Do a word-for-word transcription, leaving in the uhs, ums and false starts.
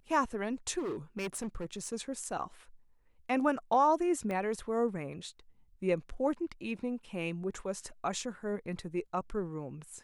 Catherine, too, made some purchases herself, and when all these matters were arranged, the important evening came which was to usher her into the upper rooms.